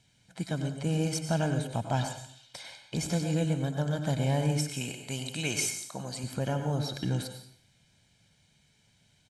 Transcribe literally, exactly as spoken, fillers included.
Prácticamente es para los papás. Esta llega y le manda una tarea de, de inglés, como si fuéramos los